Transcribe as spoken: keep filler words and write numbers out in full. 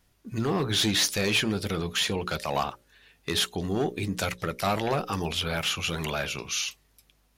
No existeix una traducció al català; és comú interpretar-la amb els versos anglesos.